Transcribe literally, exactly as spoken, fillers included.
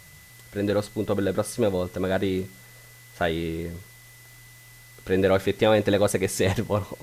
prenderò spunto per le prossime volte, magari, sai, prenderò effettivamente le cose che servono